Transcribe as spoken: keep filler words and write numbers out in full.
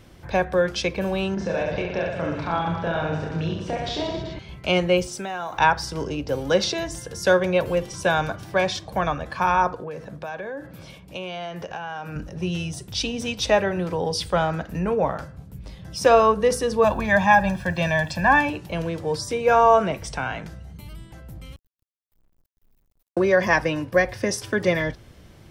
pepper chicken wings that I picked up from Tom Thumb's meat section. And they smell absolutely delicious. Serving it with some fresh corn on the cob with butter and um, these cheesy cheddar noodles from Knorr. So this is what we are having for dinner tonight, and we will see y'all next time. We are having breakfast for dinner.